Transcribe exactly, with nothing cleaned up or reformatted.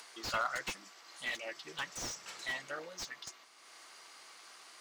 Use our archer, and our two knights, and our wizard.